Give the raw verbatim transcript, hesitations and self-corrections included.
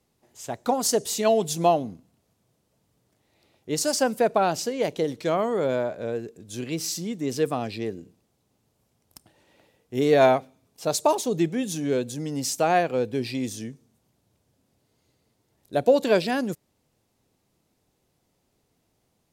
sa conception du monde. Et ça, ça me fait penser à quelqu'un euh, euh, du récit des Évangiles. Et euh, ça se passe au début du, euh, du ministère de Jésus. L'apôtre Jean nous